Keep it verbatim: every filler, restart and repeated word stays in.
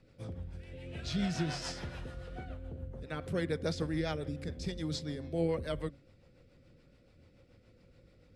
Jesus. And I pray that that's a reality continuously and more ever.